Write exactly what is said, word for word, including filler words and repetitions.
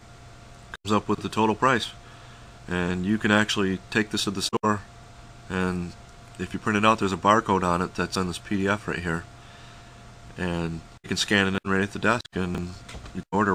comes up with the total price. And you can actually take this to the store, and if you print it out, there's a barcode on it that's on this P D F right here, and you can scan it in right at the desk and you can order